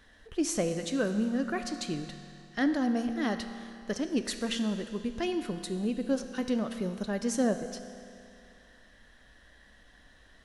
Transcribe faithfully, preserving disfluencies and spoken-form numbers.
Please say that you owe me no gratitude, and I may add that any expression of it would be painful to me because I do not feel that I deserve it.